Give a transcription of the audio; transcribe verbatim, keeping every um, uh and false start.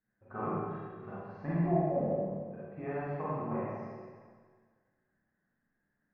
A goat without a single horn appears from the west.